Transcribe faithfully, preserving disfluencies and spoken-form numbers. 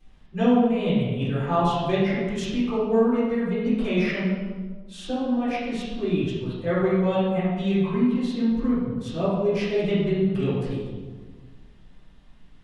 No man in either house ventured to speak a word in their vindication, so much displeased was every one at the egregious imprudence of which they had been guilty.